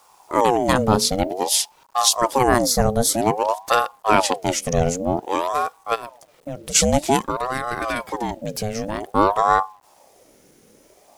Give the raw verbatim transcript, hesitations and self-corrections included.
ölümünden bahsedebilir. İsmi mühendisler odasıyla birlikte gerçekleştiriyoruz bu oyunu ve yurt dışındaki ürünlerle alakalı bir tecrübe oldu.